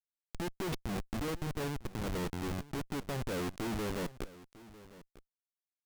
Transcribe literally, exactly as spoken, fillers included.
救急室に医療人材不足などを理由に救急患者を受け入れようと